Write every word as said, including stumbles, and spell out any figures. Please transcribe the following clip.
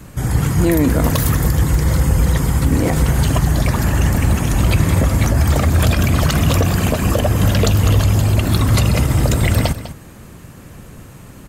There we go. Yeah.